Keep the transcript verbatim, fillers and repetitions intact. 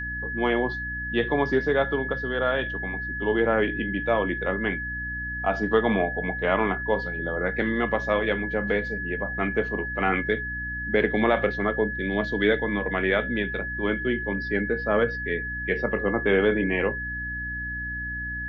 nuevos, y es como si ese gasto nunca se hubiera hecho, como si tú lo hubieras invitado literalmente. Así fue como, como quedaron las cosas, y la verdad es que a mí me ha pasado ya muchas veces y es bastante frustrante ver cómo la persona continúa su vida con normalidad mientras tú en tu inconsciente sabes que, que esa persona te debe dinero